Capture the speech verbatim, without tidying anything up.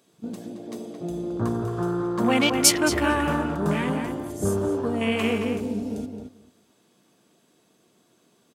when it took our breaths away.